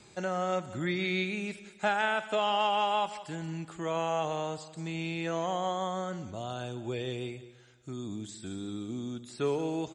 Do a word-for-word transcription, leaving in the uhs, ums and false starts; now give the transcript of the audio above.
And of grief hath often crossed me on my way, who sued so